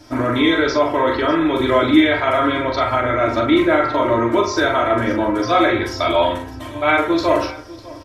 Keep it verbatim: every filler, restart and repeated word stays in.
سخنرانی رضا خوراکیان مدیرعالی حرم مطهر رضوی در تالار قدس حرم امام رضا علیه السلام برگزار شد.